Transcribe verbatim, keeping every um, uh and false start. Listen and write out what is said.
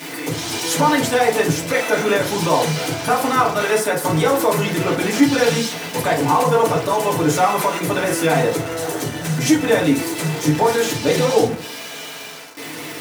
Spanningstijd en spectaculair voetbal. Ga vanavond naar de wedstrijd van jouw favoriete club in de Jupiler League of kijk om half elf naar Talpa voor de samenvatting van de wedstrijden. Jupiler League. Supporters weten waarom.